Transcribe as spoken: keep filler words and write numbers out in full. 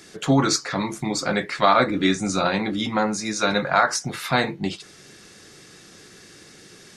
Todeskampf muss eine Qual gewesen sein, wie man sie seinem ärgsten Feind nicht